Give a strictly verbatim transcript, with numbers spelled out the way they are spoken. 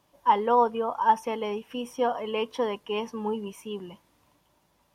Al odio hacia el edificio el hecho de que es muy visible.